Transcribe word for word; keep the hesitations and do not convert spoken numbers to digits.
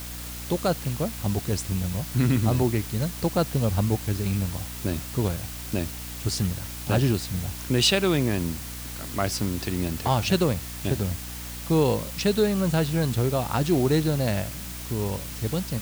똑같은 걸 반복해서 듣는 거, 반복 읽기는 똑같은 걸 반복해서 읽는 거. 네. 그거예요. 네. 좋습니다. 네. 아주 좋습니다. 근데 쉐도잉은 말씀드리면 돼요. 아, 쉐도잉. 네. 쉐도잉. 그 쉐도잉은 사실은 저희가 아주 오래전에 그 세 번째